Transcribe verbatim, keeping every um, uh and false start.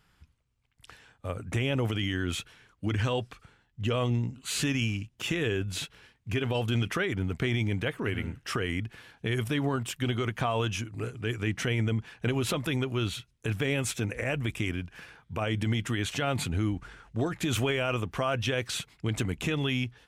Uh, Dan, over the years, would help young city kids get involved in the trade, in the painting and decorating mm. trade. If they weren't going to go to college, they, they trained them. And it was something that was advanced and advocated by Demetrius Johnson, who worked his way out of the projects, went to McKinley,